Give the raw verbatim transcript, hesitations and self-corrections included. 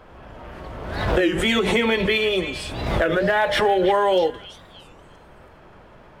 They view human beings and the natural world